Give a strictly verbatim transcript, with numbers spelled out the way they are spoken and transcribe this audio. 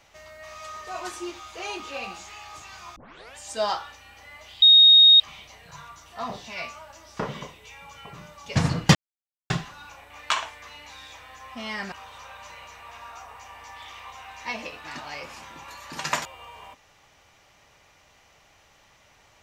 What was he thinking? Sup? Oh, hey. Get some ham. I hate my life.